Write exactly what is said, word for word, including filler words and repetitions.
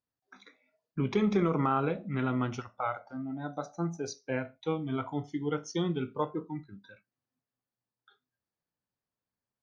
L'utente normale, nella maggior parte, non è abbastanza esperto nella configurazione del proprio computer.